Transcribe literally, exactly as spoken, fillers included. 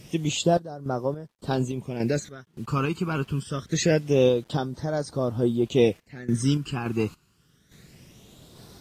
که بیشتر در مقام تنظیم کننده است و کارهایی که براتون ساخته شاید کمتر از کارهاییه که تنظیم کرده.